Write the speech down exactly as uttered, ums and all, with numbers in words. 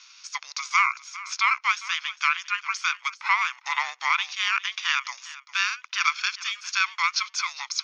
irresistible desserts. Start by saving thirty-three percent with Prime on all body care and candles. Then get a fifteen stem bunch of tulips